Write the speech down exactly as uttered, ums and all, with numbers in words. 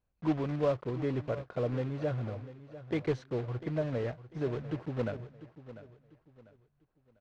गुबुन मुवाखौ डेलिभार खालामनायनि जाहोनाव पेकेजखौ हरफिननांनाया जोबोद दुखु गोनां।